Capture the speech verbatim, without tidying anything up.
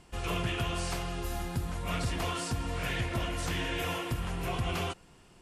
Dominus, Maximus,